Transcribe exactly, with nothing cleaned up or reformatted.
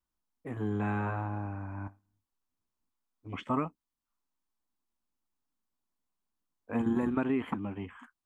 ال- المشتري. ال- المريخ المريخ.